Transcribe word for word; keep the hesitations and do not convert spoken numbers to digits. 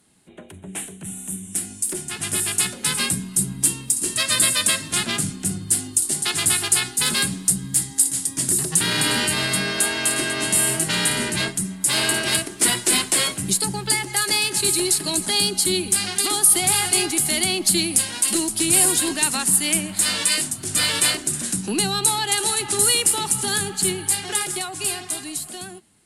Estou completamente descontente. Você é bem diferente do que eu julgava ser. O meu amor é muito importante pra que alguém a todo instante